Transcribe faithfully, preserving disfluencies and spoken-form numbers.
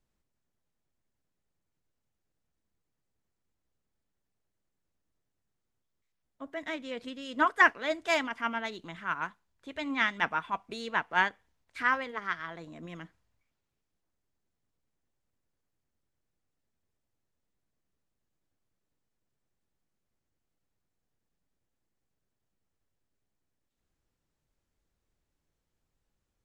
โอ้เป็นไอเดียที่ดีนอกจากเล่นเกมมาทำอะไรอีกไหมคะที่เป็นงานแบบว่าฮอบบี้แบบว่าฆ่าเวลาอะไรอย่างเงี้ยมีไหม